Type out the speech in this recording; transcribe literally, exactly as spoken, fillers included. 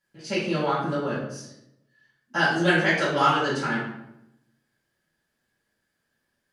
Taking a walk in the woods. Uh, as a matter of fact, a lot of the time.